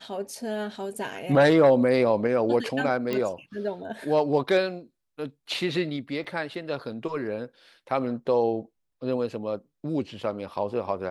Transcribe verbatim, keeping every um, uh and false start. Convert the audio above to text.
豪车啊、豪宅呀、啊？没有没有没有，我从来没有。那种吗？我我跟呃，其实你别看现在很多人，他们都认为什么物质上面豪车豪宅，